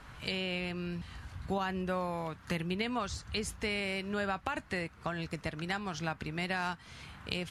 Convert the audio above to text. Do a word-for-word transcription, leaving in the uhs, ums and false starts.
Eh, cuando terminemos esta nueva parte con el que terminamos la primera eh,